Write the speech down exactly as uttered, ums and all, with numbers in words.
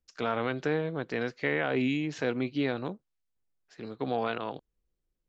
Claramente me tienes que ahí ser mi guía, ¿no? Decirme como, bueno,